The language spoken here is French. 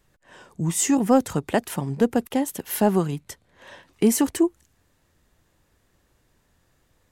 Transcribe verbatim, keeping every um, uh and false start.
ou sur votre plateforme de podcast favorite. Et surtout,